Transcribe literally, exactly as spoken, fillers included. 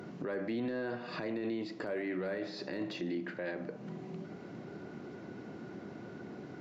Ribena Hainanese curry rice and chili crab.